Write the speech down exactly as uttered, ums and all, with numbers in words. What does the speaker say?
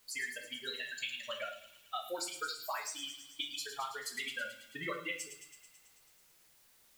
series that would be really entertaining as like a uh, four seed versus five seed in Eastern Conference, or maybe the, the New York Knicks